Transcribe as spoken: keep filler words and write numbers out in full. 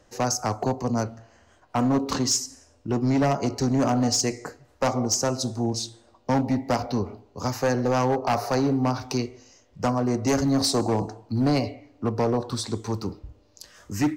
face à Copenhague. En Autriche, le Milan est tenu en échec par le Salzbourg, un but partout. Raphaël Leao a failli marquer dans les dernières secondes, mais le ballon touche le poteau. Victoire